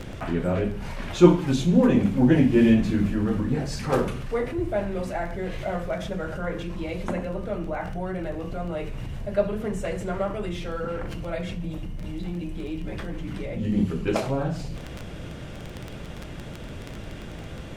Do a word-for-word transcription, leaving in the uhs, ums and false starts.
About it. So this morning we're going to get into, if you remember, yes, Carter. Where can we find the most accurate uh, reflection of our current G P A? Because like I looked on Blackboard and I looked on like a couple different sites, and I'm not really sure what I should be using to gauge my current G P A. You mean for this class?